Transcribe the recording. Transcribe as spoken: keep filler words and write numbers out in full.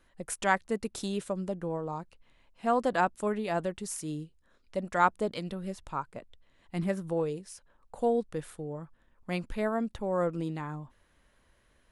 extracted the key from the door lock, held it up for the other to see, then dropped it into his pocket, and his voice, cold before, rang peremptorily now.